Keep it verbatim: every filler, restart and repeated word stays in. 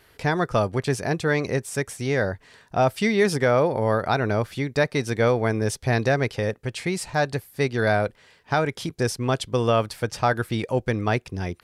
Camera Club, which is entering its sixth year. A few years ago, or I don't know, a few decades ago when this pandemic hit, Patrice had to figure out how to keep this much beloved photography open mic night